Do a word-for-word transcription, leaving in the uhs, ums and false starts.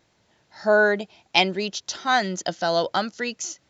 heard, and reached tons of fellow Umphreaks